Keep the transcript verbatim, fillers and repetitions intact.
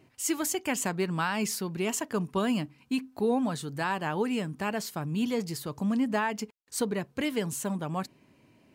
Se você quer saber mais sobre essa campanha e como ajudar a orientar as famílias de sua comunidade sobre a prevenção da morte